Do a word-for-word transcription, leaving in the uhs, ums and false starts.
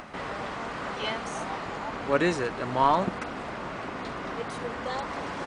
Yes. What is it? A mall? It's with that.